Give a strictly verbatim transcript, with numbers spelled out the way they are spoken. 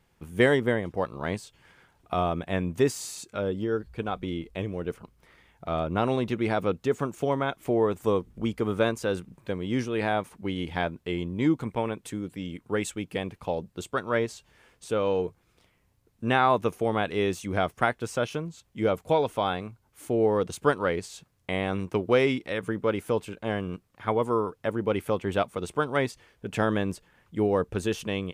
Very, very important race. Um, and this uh, year could not be any more different. Uh, not only did we have a different format for the week of events as than we usually have, we had a new component to the race weekend called the sprint race. So now the format is you have practice sessions, you have qualifying for the sprint race, and the way everybody filters, and however everybody filters out for the sprint race determines your positioning